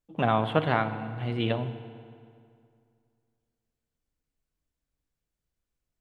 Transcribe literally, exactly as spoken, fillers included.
Lúc nào xuất hàng hay gì không?